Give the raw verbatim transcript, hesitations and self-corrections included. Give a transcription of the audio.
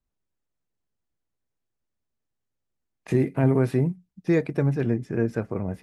Sí, algo así. Sí, aquí también se le dice de esa forma.